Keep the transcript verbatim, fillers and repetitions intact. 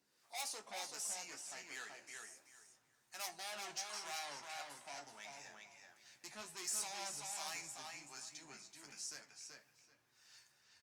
also called the Sea of Tiberias. And a large crowd kept following him, because they saw the signs that he was doing for the sick.